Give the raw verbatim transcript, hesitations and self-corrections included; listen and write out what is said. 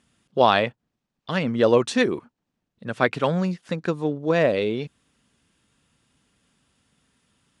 Why, I am yellow too, and if I could only think of a way...